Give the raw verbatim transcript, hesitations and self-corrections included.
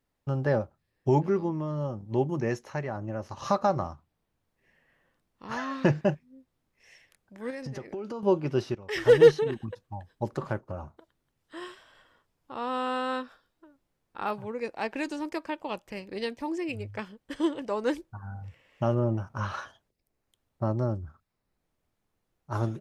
하는데 얼굴 응. 보면 너무 내 스타일이 아니라서 화가 나. 아, 진짜 모르겠네. 꼴도 보기도 싫어. 가면시리고 싶어. 어떡할 거야? 아, 아, 모르겠, 아, 그래도 성격할 것 같아. 왜냐면 음. 평생이니까. 너는? 아, 나는, 아, 나는, 아,